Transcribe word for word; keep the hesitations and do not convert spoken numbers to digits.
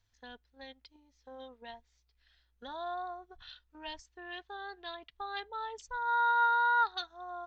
aplenty, so rest, love, rest through the night by my side.